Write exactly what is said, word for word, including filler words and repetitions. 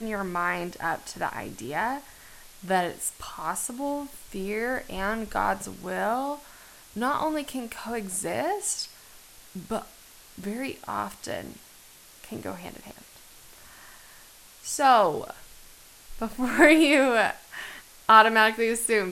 your mind up to the idea that it's possible fear and God's will not only can coexist, but very often can go hand in hand. So, before you automatically assume